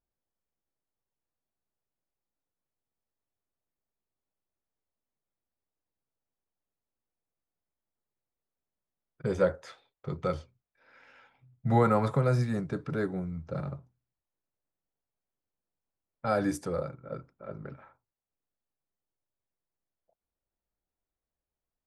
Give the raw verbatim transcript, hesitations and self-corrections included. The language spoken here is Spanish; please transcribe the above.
Exacto, total. Bueno, vamos con la siguiente pregunta. Ah, listo, há- há- házmela.